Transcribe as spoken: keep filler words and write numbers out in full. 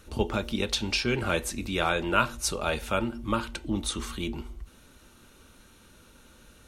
propagierten Schönheitsidealen nachzueifern, macht unzufrieden.